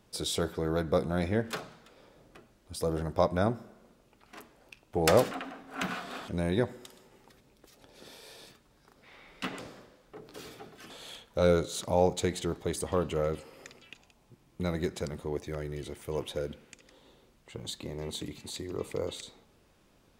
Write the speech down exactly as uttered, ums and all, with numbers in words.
It's a circular red button right here. This lever's going to pop down, pull out, and there you go. That's all it takes to replace the hard drive. Now to get technical with you, all you need is a Phillips head. I'm trying to scan in so you can see real fast.